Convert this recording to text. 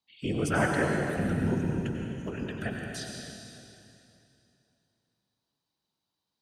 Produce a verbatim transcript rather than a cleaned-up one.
He was active in the movement for independence.